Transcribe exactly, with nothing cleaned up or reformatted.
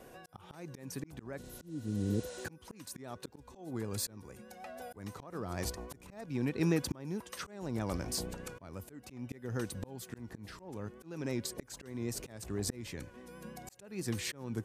A high-density direct fusion unit completes the optical coal wheel assembly. When cauterized, the C A B unit emits minute trailing elements, while a thirteen gigahertz Bolstron controller eliminates extraneous castorization. Studies have shown the